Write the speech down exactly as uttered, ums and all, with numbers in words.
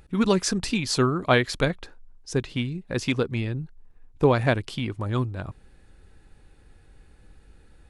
"You would like some tea, sir, I expect," said he, as he let me in, though I had a key of my own now.